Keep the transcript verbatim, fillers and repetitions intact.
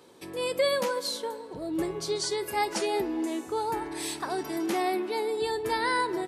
你对我说，我们只是擦肩而过，好的男人有那么